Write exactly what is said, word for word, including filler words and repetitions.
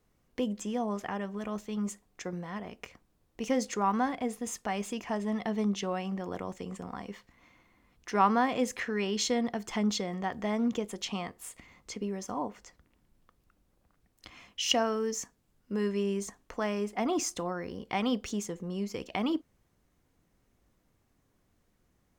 big deals out of little things dramatic. Because drama is the spicy cousin of enjoying the little things in life. Drama is creation of tension that then gets a chance to be resolved. Shows, movies, plays, any story, any piece of music, any